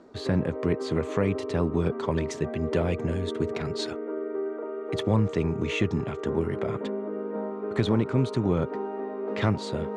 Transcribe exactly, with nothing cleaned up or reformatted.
percent of Brits are afraid to tell work colleagues they've been diagnosed with cancer. It's one thing we shouldn't have to worry about, because when it comes to work, cancer